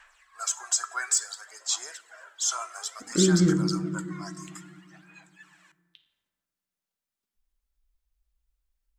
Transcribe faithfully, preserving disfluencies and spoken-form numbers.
Les conseqüències d'aquest gir són les mateixes que les d'un pneumàtic.